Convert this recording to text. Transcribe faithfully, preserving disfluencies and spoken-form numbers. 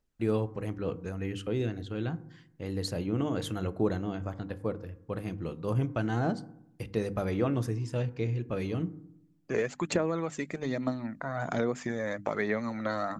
Por ejemplo, de donde yo soy, de Venezuela, el desayuno es una locura, ¿no? Es bastante fuerte. Por ejemplo, dos empanadas, este de pabellón, no sé si sabes qué es el pabellón. He escuchado algo así que le llaman a algo así de pabellón a una,